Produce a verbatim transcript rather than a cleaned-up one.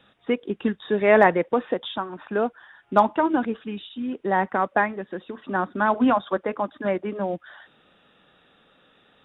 artistiques et culturels n'avaient pas cette chance-là. Donc, quand on a réfléchi la campagne de sociofinancement, oui, on souhaitait continuer à aider nos